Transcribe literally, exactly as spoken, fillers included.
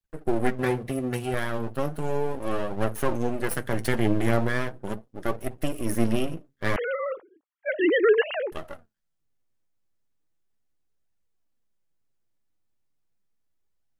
Covid nineteen नहीं आया होता तो वर्क फ्रॉम होम जैसा कल्चर इंडिया में बहुत मतलब इतनी इजीली पता।